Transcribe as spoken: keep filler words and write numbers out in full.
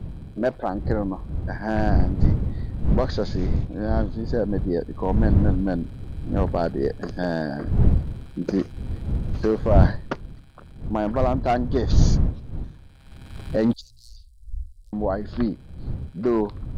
me prankere no aha nti boxers ya fi say me dey because men men men no bad eh nti so far my Valentine gifts and wife though